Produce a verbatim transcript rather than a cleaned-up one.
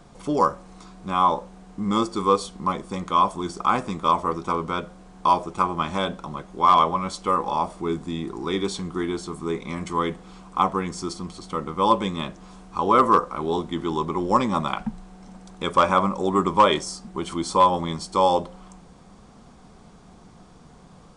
four. Now, most of us might think off, at least I think off right off the top of bed, off the top of my head. I'm like, wow, I want to start off with the latest and greatest of the Android operating systems to start developing in. However, I will give you a little bit of warning on that. If I have an older device, which we saw when we installed